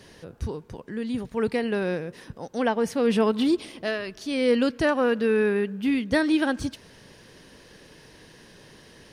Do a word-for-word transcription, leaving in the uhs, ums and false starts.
Pour, pour le livre pour lequel euh, on la reçoit aujourd'hui, euh, qui est l'auteur de, du, d'un livre intitulé